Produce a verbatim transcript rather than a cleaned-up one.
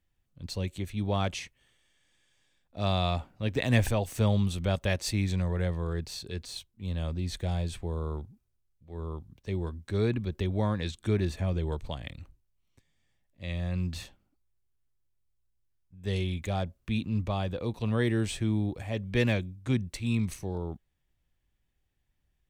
It's like if you watch uh, like the N F L films about that season or whatever, it's it's you know, these guys were were they were good, but they weren't as good as how they were playing. And they got beaten by the Oakland Raiders, who had been a good team for